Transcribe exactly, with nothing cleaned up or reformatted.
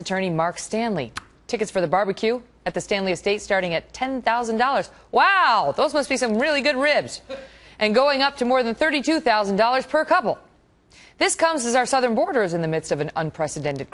Attorney Mark Stanley. Tickets for the barbecue at the Stanley Estate starting at ten thousand dollars. Wow, those must be some really good ribs. And going up to more than thirty-two thousand dollars per couple. This comes as our southern border is in the midst of an unprecedented